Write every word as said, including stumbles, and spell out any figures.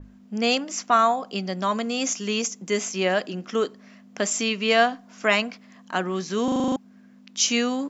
names found in the nominees' list this year include Percival Frank Aroozoo, Chew